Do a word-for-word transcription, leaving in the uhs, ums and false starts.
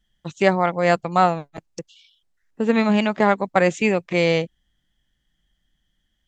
pastillas o algo ya tomado. Entonces me imagino que es algo parecido, que